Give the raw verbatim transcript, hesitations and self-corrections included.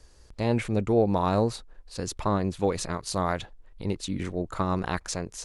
"Stand from the door, Miles," says Pine's voice outside, in its usual calm accents.